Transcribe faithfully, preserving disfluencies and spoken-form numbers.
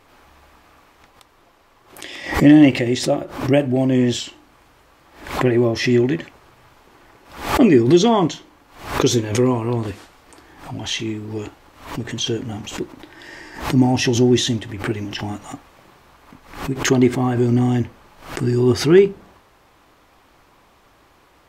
In any case, that red one is pretty well shielded, and the others aren't, because they never are, are they? Unless you uh, look in certain amps, but the Marshalls always seem to be pretty much like that. With twenty-five oh nine for the other three.